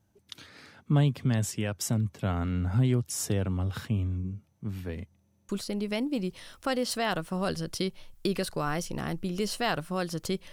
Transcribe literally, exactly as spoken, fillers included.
Mike Massey Absentran, Hayotzer Malchin V. Fuldstændig vanvittigt, for det er svært at forholde sig til ikke at skulle eje sin egen bil. Det er svært at forholde sig til